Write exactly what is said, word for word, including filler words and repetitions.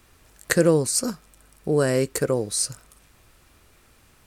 Kör olsa, o ey kör olsa.